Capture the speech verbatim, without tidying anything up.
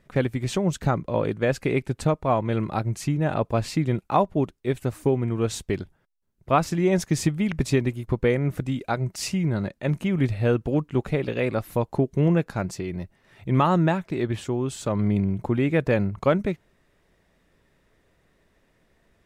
kvalifikationskamp og et vaskeægte topbrag mellem Argentina og Brasilien afbrudt efter få minutters spil. Brasilianske civilbetjente gik på banen, fordi argentinerne angiveligt havde brudt lokale regler for coronakarantæne. En meget mærkelig episode, som min kollega Dan Grønbæk